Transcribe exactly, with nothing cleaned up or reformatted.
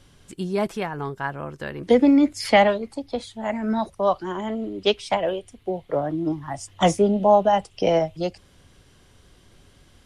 وضعیتی الان قرار داریم. ببینید شرایط کشور ما واقعا یک شرایط بحرانی هست. از این بابت که یک